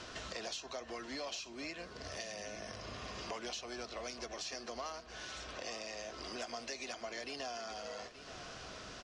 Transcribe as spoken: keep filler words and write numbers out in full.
el azúcar volvió a subir, eh, volvió a subir otro veinte por ciento más, eh, las mantecas y las margarinas